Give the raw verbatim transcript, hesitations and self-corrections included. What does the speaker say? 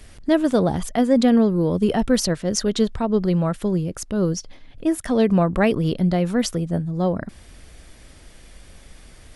Nevertheless, as a general rule, the upper surface, which is probably more fully exposed, is colored more brightly and diversely than the lower.